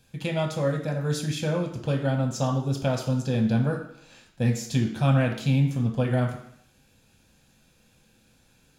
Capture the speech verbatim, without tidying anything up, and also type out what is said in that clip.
We came out to our eighth anniversary show at the Playground Ensemble this past Wednesday in Denver. Thanks to Conrad Keene from the Playground